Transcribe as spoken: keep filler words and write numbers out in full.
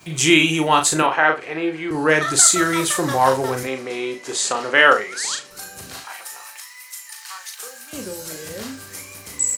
G, he wants to know, have any of you read the series from Marvel when they made The Son of Ares? I have not.